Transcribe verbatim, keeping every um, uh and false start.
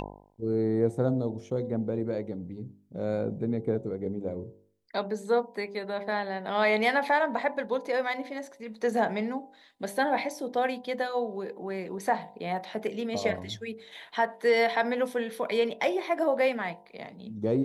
ويا سلام لو شويه جمبري بقى جنبيه. آه، الدنيا كده تبقى جميله قوي. اه بالظبط كده فعلا. اه يعني انا فعلا بحب البولتي قوي، مع ان في ناس كتير بتزهق منه. بس انا بحسه طري كده و... و... وسهل، يعني هتحط ليه ماشي، اه، هتشوي، هتحمله في الفرن، يعني اي حاجه هو جاي معاك يعني. جاي